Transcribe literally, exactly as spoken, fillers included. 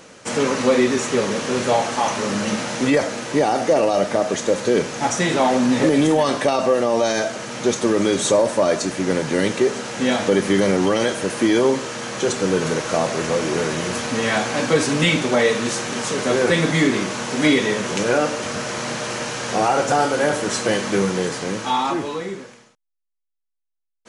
The way it is still, it was all copper and me. Yeah, yeah, I've got a lot of copper stuff too. I see it all in there. I mean, you want copper and all that just to remove sulfites if you're going to drink it. Yeah. But if you're going to run it for fuel, just a little bit of copper is all you really need. Yeah, but it's neat the way it just, it's a yeah. thing of beauty. To me it is. Yeah. A lot of time and effort spent doing this, man. I believe it.